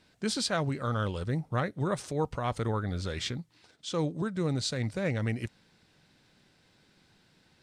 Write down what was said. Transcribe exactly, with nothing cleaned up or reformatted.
This is how we earn our living, right? We're a for-profit organization. So we're doing the same thing. I mean, if